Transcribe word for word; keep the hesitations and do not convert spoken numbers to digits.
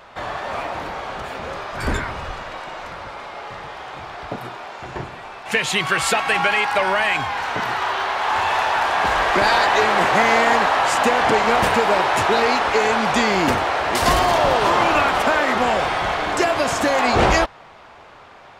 Fishing for something beneath the ring. Bat in hand, stepping up to the plate indeed. Oh, through the table. Devastating.